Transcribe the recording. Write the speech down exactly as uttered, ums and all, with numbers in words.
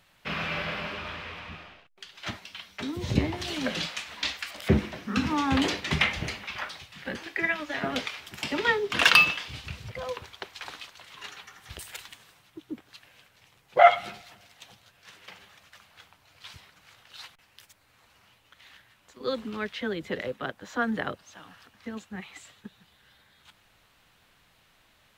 Okay. Come on. Put the girls out. Come on. Let's go. It's a little bit more chilly today, but the sun's out, so it feels nice.